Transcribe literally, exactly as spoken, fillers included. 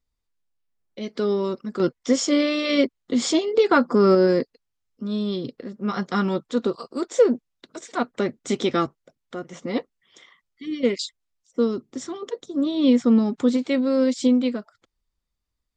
えっと、なんか私、心理学に、まあ、あの、ちょっと、うつ、うつだった時期があったんですね。で、そう、で、その時に、その、ポジティブ心理学